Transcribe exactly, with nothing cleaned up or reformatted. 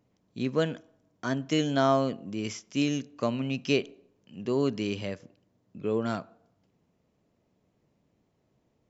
even until now they still communicate though they have grown up